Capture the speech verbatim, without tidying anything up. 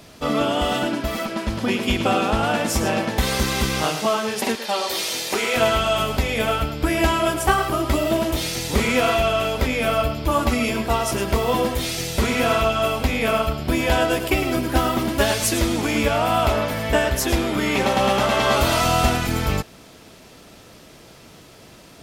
Run, we keep our eyes set on what is to come. We are, we are, we are unstoppable. We are, we are, for the impossible. We are, we are, we are the kingdom come. That's who we are, that's who we are.